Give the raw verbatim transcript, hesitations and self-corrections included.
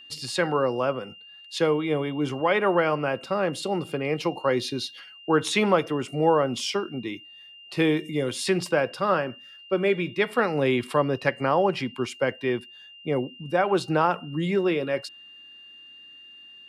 December eleventh. So, you know, it was right around that time, still in the financial crisis, where it seemed like there was more uncertainty to, you know, since that time, but maybe differently from the technology perspective, you know, that was not really an ex